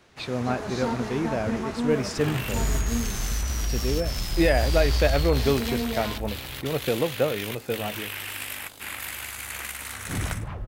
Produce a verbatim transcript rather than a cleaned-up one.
Like they don't want to be there. It's really simple to do it. Yeah, like you said, everyone does just kind of want to. You want to feel loved, don't you? You want to feel like you.